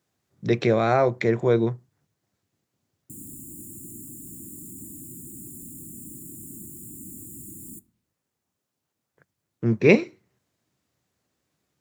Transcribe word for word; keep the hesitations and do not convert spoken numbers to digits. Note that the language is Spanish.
¿De qué va o qué el juego? ¿Un qué?